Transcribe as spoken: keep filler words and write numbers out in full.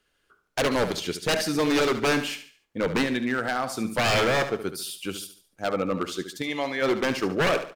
I don't know if it's just Texas on the other bench, you know, being in your house and fired up, if it's just having a number six team on the other bench or what,